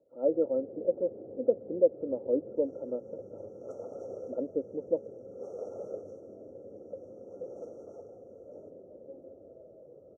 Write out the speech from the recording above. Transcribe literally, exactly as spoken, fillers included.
freigeräumten Ecke und das Kinderzimmer Holzwurmkammer verstaut. Manches muss noch